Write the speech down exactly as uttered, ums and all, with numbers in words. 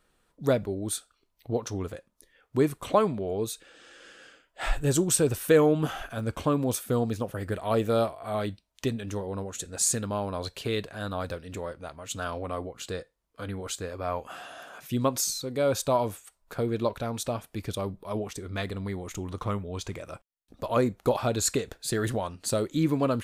Rebels, watch all of it. With Clone Wars, there's also the film, and the Clone Wars film is not very good either. I didn't enjoy it when I watched it in the cinema when I was a kid, and I don't enjoy it that much now when I watched it. I only watched it about a few months ago, start of COVID lockdown stuff, because I, I watched it with Megan and we watched all of the Clone Wars together. But I got her to skip Series one, so even when I'm